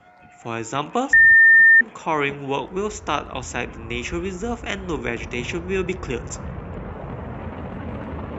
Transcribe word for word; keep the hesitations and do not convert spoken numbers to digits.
For example, coring work will start outside the nature reserve and no vegetation will be cleared.